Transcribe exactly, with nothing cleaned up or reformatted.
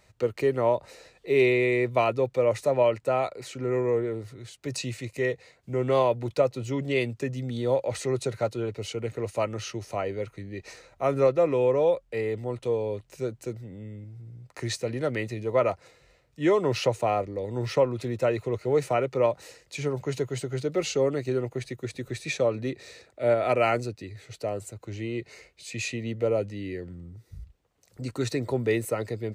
perché no, e vado però stavolta sulle loro specifiche, non ho buttato giù niente di mio, ho solo cercato delle persone che lo fanno su Fiverr, quindi andrò da loro e molto t- t- cristallinamente dico: guarda, io non so farlo, non so l'utilità di quello che vuoi fare, però ci sono queste queste queste persone, chiedono questi questi questi soldi, eh, arrangiati, in sostanza, così ci si libera di, di questa incombenza anche